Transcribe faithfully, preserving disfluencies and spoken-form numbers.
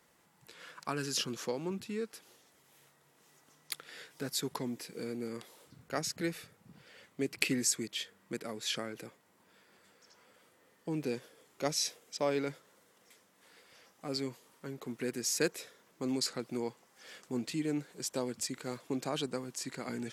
Alles ist schon vormontiert. Dazu kommt ein Gasgriff mit Killswitch, mit Ausschalter. Und eine Gassäule. Also ein komplettes Set. Man muss halt nur montieren. Es dauert circa, Montage dauert circa eine